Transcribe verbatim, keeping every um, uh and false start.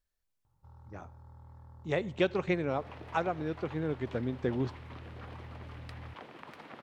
Ya. ¿Y, y qué otro género? Háblame de otro género que también te gusta.